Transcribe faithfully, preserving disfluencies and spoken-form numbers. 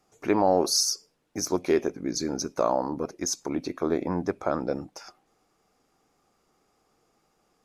Plymouth is located within the town but is politically independent.